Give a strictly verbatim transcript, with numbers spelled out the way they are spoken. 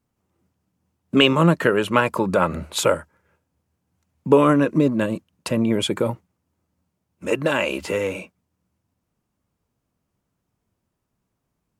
Me moniker is Michael Dunn, sir. Born at midnight ten years ago. Midnight, eh?